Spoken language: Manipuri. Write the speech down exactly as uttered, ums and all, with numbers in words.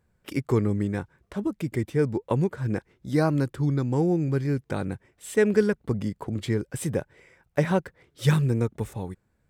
ꯏꯀꯣꯅꯣꯃꯤꯅ ꯊꯕꯛꯀꯤ ꯀꯩꯊꯦꯜꯕꯨ ꯑꯃꯨꯛ ꯍꯟꯅ ꯌꯥꯝꯅ ꯊꯨꯅ ꯃꯑꯣꯡ ꯃꯔꯤꯜ ꯇꯥꯅ ꯁꯦꯝꯒꯠꯂꯛꯄꯒꯤ ꯈꯣꯡꯖꯦꯜ ꯑꯁꯤꯗ ꯑꯩꯍꯥꯛ ꯌꯥꯝꯅ ꯉꯛꯄ ꯐꯥꯎꯋꯤ ꯫